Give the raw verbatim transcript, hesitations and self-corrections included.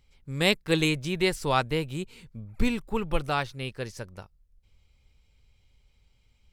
में कलेजी दे सोआदै गी बिलकुल बर्दाश्त नेईं करी सकदा।